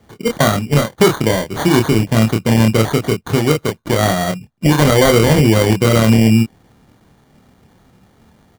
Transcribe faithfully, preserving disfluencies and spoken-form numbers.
Um, you know, first of all, the Sewer City Concert Band does such a terrific job. You're going to love it anyway, but I mean,